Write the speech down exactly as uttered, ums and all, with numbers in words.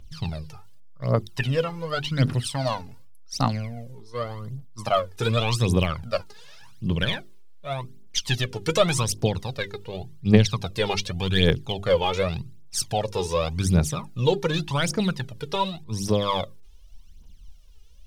в момента? А, тренирам, но вече не професионално. Само за здраве. Тренираш за здраве? Да. Добре. А, ще те попитаме за спорта, тъй като днешната тема ще бъде колко е важен спорта за бизнеса. Но преди това искам да те попитам за